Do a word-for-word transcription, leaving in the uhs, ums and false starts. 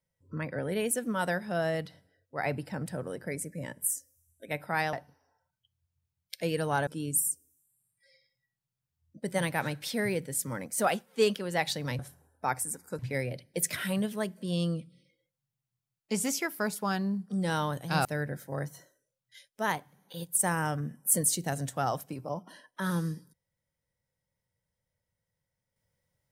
my early days of motherhood where I become totally crazy pants. Like I cry a lot. I eat a lot of these. But then I got my period this morning. So I think it was actually my boxes of cooked period. It's kind of like being... Is this your first one? No, I think oh. third or fourth. But it's um since two thousand twelve, people. Um